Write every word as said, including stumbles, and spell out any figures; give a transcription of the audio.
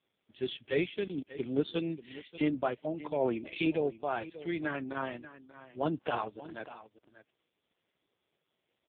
participation. You can listen in by phone calling eight oh five, three nine nine, one thousand.